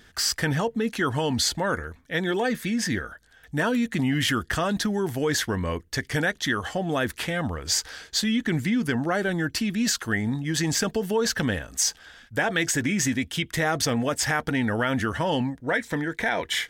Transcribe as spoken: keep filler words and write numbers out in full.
can help make your home smarter and your life easier. Now you can use your Contour voice remote to connect to your HomeLife cameras so you can view them right on your T V screen using simple voice commands. That makes it easy to keep tabs on what's happening around your home right from your couch.